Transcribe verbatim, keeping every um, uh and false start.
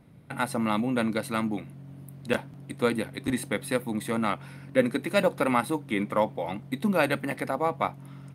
asam lambung dan gas lambung. Dah, itu aja. Itu dispepsia fungsional. Dan ketika dokter masukin teropong, itu nggak ada penyakit apa-apa.